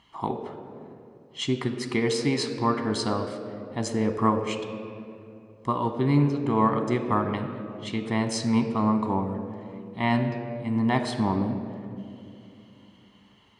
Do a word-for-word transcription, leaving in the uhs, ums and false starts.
Hope. She could scarcely support herself as they approached, but opening the door of the apartment, she advanced to meet Valancourt, and, in the next moment,